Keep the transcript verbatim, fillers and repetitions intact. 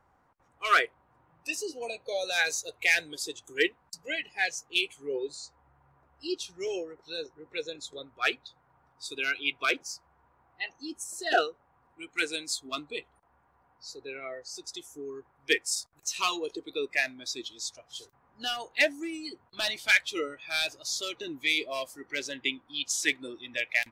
Alright, this is what I call as a CAN message grid. This grid has eight rows. Each row repre represents one byte, so there are eight bytes, and each cell represents one bit, so there are sixty-four bits. That's how a typical CAN message is structured. Now, every manufacturer has a certain way of representing each signal in their CAN